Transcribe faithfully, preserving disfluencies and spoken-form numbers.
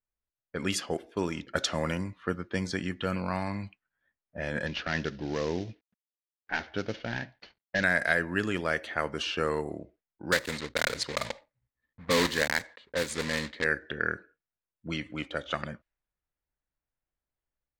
at least hopefully atoning for the things that you've done wrong and, and trying to grow after the fact. And I, I really like how the show reckons with that as well. Bojack, as the main character, we've we've touched on it.